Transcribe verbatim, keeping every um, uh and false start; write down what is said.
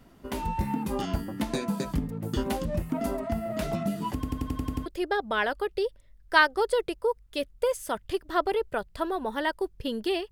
ଥିବା ବାଳକଟି କାଗଜଟିକୁ କେତେ ସଠିକ୍ ଭାବରେ ପ୍ରଥମ ମହଲାକୁ ଫିଙ୍ଗେ